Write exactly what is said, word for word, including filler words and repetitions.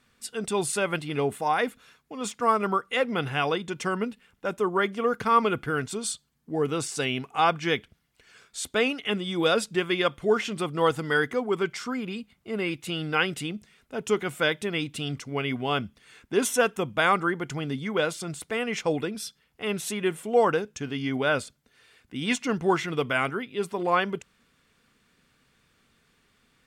until seventeen oh five, when astronomer Edmund Halley determined that the regular comet appearances were the same object. Spain and the U S divvy up portions of North America with a treaty in eighteen ninety that took effect in eighteen twenty-one. This set the boundary between the U S and Spanish holdings and ceded Florida to the U S. The eastern portion of the boundary is the line between